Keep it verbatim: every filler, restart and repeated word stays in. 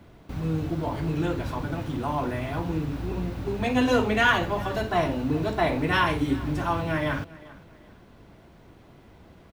มึงกูบอกให้มึงเลิกกับเขาไปตั้งกี่รอบแล้วมึงมึงมึงแม่งก็เลิกไม่ได้เพราะเขาจะแต่งมึงก็แต่งไม่ได้อีกมึงจะเอายังไงอ่ะ